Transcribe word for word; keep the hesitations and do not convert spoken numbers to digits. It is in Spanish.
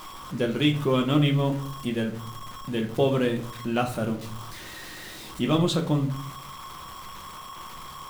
del rico anónimo y del, del pobre Lázaro. Y vamos a, con,